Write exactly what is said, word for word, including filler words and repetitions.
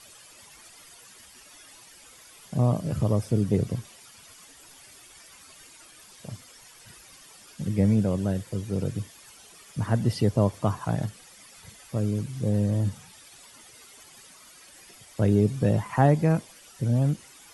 اه خلاص البيضة. صح. جميلة والله الفزورة دي، محدش يتوقعها يعني. طيب آه، طيب آه، حاجة، تمام،